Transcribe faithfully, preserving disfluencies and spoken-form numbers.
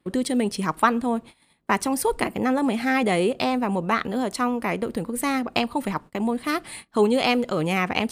đầu tư cho mình chỉ học văn thôi. Và trong suốt cả cái năm lớp mười hai đấy, em và một bạn nữa ở trong cái đội tuyển quốc gia, em không phải học cái môn khác. Hầu như em ở nhà và em